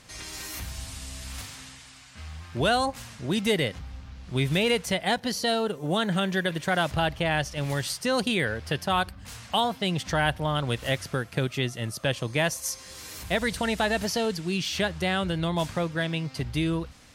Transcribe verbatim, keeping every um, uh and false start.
Well, we did it. We've made it to episode one hundred of the Trot Out Podcast, and we're still here to talk all things triathlon with expert coaches and special guests. Every twenty-five episodes, we shut down the normal programming to do